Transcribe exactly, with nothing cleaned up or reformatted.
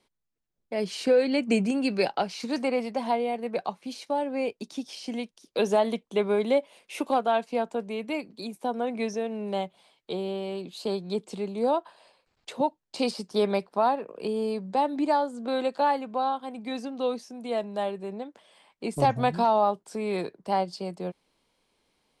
Ya, şöyle, dediğin gibi aşırı derecede her yerde bir afiş var ve iki kişilik özellikle, böyle, şu kadar fiyata diye de insanların göz önüne, eee, şey getiriliyor. Çok çeşit yemek var. Eee, ben biraz, böyle, galiba, hani, gözüm doysun diyenlerdenim. Eee, Hı serpme hı. kahvaltıyı tercih ediyorum.